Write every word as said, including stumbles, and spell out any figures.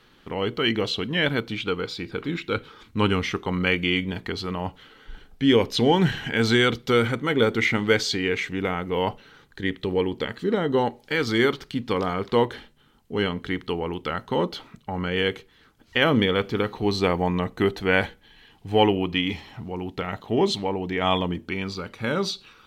rajta. Igaz, hogy nyerhet is, de veszíthet is, de nagyon sokan megégnek ezen a piacon, ezért hát meglehetősen veszélyes világa a kriptovaluták világa, ezért kitaláltak olyan kriptovalutákat, amelyek elméletileg hozzá vannak kötve valódi valutákhoz, valódi állami pénzekhez,